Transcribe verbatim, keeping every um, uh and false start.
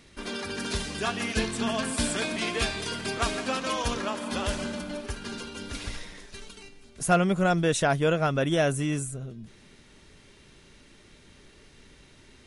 دلیل تا سپیده رفتن و رفتن. سلام میکنم به شهریار قنبری عزیز.